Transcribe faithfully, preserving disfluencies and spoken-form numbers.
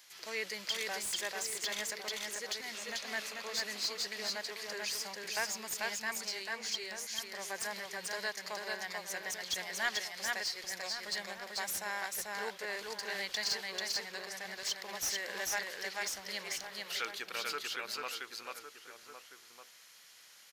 Pojedynczy pas zabezpieczenia zapory fizycznej na temat około siedemdziesiąt kilometrów to już są dwa wzmocnienia tam, gdzie już jest wprowadzony ten dodatkowy element zabezpieczenia, nawet w postaci jednego poziomego pasa, próby, które najczęściej najczęściej niedokorzystane przy pomocy lewarków, te są niemożliwe. Wszelkie prace przy wzmacnianiu